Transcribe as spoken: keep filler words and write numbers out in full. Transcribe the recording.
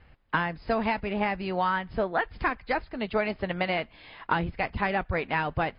I'm so happy to have you on. So let's talk. Jeff's going to join us in a minute. Uh, he's got tied up right now, but